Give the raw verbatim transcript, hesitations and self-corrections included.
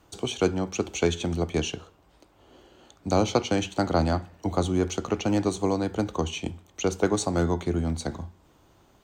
bezpośrednio przed przejściem dla pieszych. Dalsza część nagrania ukazuje przekroczenie dozwolonej prędkości przez tego samego kierującego.